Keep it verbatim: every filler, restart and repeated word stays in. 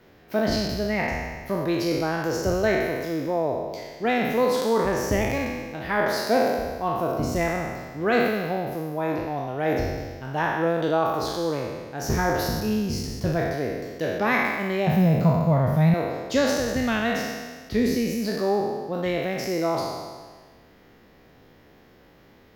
Finishing the net from B J Banda's delightful through ball. Ryan Flood scored his second and Harps fifth on fifty-seven, rifling home from wide on the right, and that rounded off the scoring as Harps eased to victory. They're back in the F A I Cup quarter final, just as they managed two seasons ago when they eventually lost